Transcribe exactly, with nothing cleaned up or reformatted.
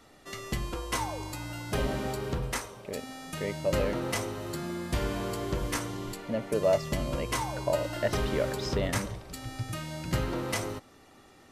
Good, great color. And then for the last one, we'll make it called S P R, sand.